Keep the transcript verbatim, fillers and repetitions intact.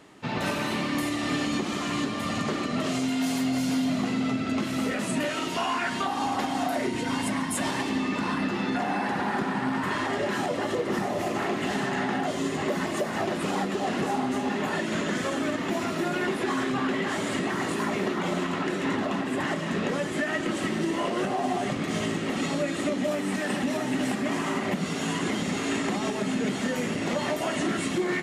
I want you to scream.